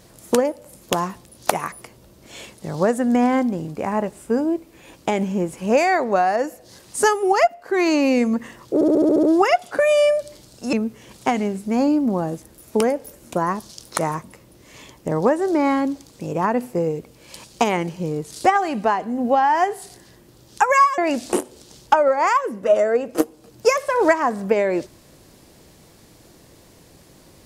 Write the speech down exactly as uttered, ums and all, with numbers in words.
Flip, flap, jack. There was a man named Out of Food, and his hair was some whipped cream. Whipped cream! And his name was Flip, flap, jack. There was a man made out of food, and his belly button was a raspberry. A raspberry. Yes, a raspberry.